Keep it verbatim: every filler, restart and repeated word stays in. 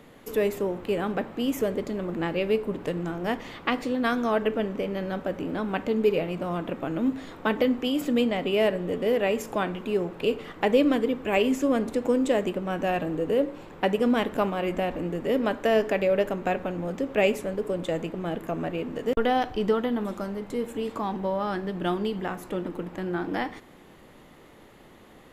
Wise okay தான், but piece வந்துட்டு நமக்கு நிறையவே கொடுத்துருந்தாங்க. ஆக்சுவலாக நாங்கள் ஆர்டர் பண்ணது என்னென்னா பார்த்திங்கன்னா மட்டன் பிரியாணி தான் ஆர்டர் பண்ணோம். மட்டன் பீஸுமே நிறையா இருந்தது, ரைஸ் குவான்டிட்டி ஓகே, அதே மாதிரி ப்ரைஸும் வந்துட்டு கொஞ்சம் அதிகமாக தான் இருந்தது, அதிகமாக இருக்க மாதிரி தான் இருந்தது. மற்ற கடையோட கம்பேர் பண்ணும்போது ப்ரைஸ் வந்து கொஞ்சம் அதிகமாக இருக்க மாதிரி இருந்தது. இதோட இதோட நமக்கு வந்துட்டு ஃப்ரீ காம்போவாக வந்து ப்ரௌனி பிளாஸ்ட் ஒன்று கொடுத்துருந்தாங்க.